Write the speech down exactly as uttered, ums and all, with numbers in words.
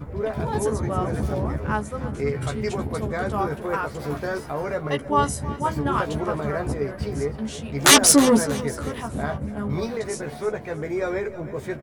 was as well for, as the little teacher told the doctor afterwards. It was one notch above her experience, and she absolutely could have found no one to say.